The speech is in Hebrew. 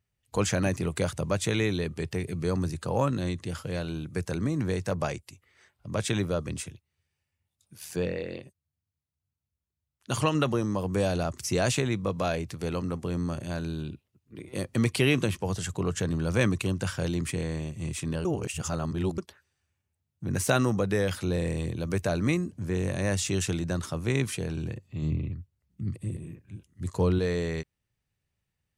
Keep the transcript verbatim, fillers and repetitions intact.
כל שנה הייתי לוקח את הבת שלי לבית, ביום הזיכרון, הייתי אחראי על בית אלמין, והייתה ביתי. הבת שלי והבן שלי. ואנחנו לא מדברים הרבה על הפציעה שלי בבית, ולא מדברים על... הם מכירים את המשפחות השכולות שאני מלווה, הם מכירים את החיילים ש... שנהרגו, שחל המילוט. ונסענו בדרך לבית האלמין, והיה שיר של עידן חביב, של מכל